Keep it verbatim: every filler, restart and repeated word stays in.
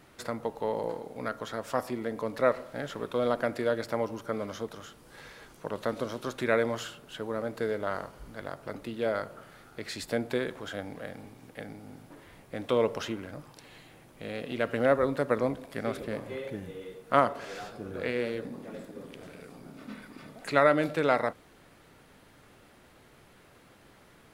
Es tampoco una cosa fácil de encontrar, ¿eh? sobre todo en la cantidad que estamos buscando nosotros. Por lo tanto, nosotros tiraremos seguramente de la, de la plantilla existente pues en, en, en, en todo lo posible, ¿no? Eh, y la primera pregunta, perdón, que no es que... que ah, eh, claramente la